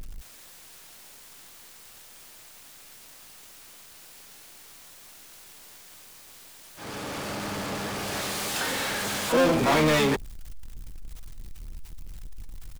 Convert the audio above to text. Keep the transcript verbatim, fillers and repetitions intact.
My name